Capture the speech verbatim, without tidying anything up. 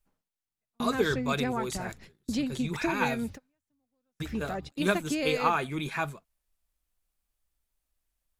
other budding voice actors, because you have the, you have this A I, you already have